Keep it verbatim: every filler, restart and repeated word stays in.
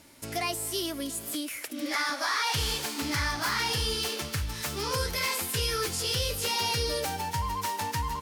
Красивый стих. Наваи, Наваи, мудрости учитель.